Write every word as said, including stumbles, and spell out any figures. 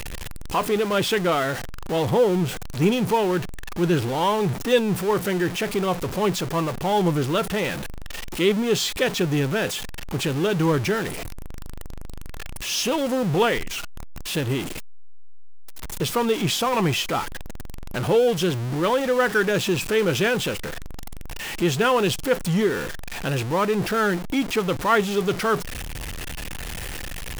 puffing at my cigar, while Holmes, leaning forward, with his long, thin forefinger checking off the points upon the palm of his left hand, gave me a sketch of the events which had led to our journey. "Silver Blaze," said he, "is from the Esonomy stock, and holds as brilliant a record as his famous ancestor. He is now in his fifth year, and has brought in turn each of the prizes of the turf